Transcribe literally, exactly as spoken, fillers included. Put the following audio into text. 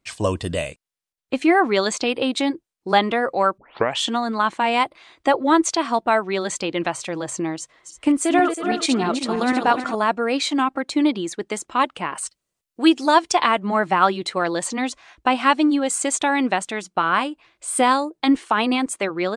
flow today. If you're a real estate agent, lender, or professional in Lafayette that wants to help our real estate investor listeners, consider reaching out to learn about collaboration opportunities with this podcast. We'd love to add more value to our listeners by having you assist our investors buy, sell, and finance their real